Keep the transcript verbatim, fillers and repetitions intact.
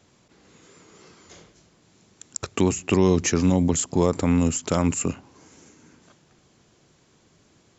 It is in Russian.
кто строил чернобыльскую атомную станцию